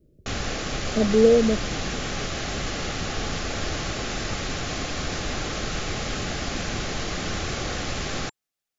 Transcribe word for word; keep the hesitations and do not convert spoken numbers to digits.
Обломов.